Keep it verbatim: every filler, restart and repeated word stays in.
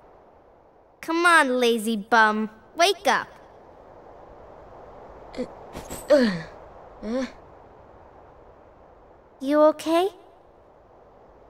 Come on, lazy bum. Wake up. You okay?